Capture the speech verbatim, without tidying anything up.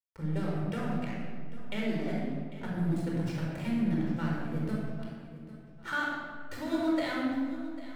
på lördagar eller att man måste borsta tänderna varje dag. Ha, två mot en.